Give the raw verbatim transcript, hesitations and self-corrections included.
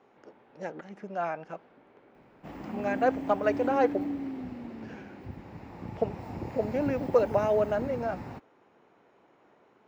อยากได้คืองานครับทำงานได้ผมทำอะไรก็ได้ผมผมผมแค่ลืมเปิดวาล์ววันนั้นเองอะ